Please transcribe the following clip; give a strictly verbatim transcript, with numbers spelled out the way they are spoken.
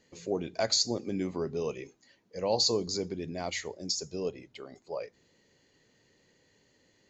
afforded excellent maneuverability. It also exhibited natural instability during flight.